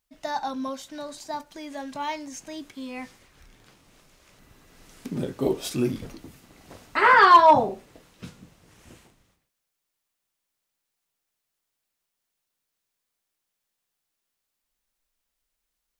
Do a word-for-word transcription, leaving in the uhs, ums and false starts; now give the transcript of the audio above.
The emotional stuff, please. I'm trying to sleep here. You better go to sleep. Ow!